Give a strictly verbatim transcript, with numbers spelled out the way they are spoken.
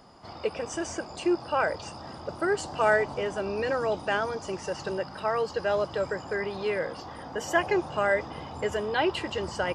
It consists of two parts. The first part is a mineral balancing system that Carl's developed over thirty years. The second part is a nitrogen cycle